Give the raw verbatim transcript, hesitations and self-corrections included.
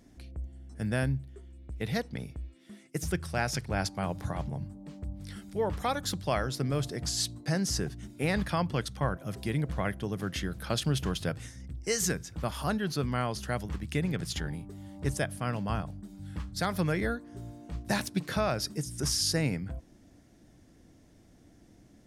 And then it hit me. It's the classic last mile problem. For product suppliers, the most expensive and complex part of getting a product delivered to your customer's doorstep isn't the hundreds of miles traveled at the beginning of its journey. It's that final mile. Sound familiar? That's because it's the same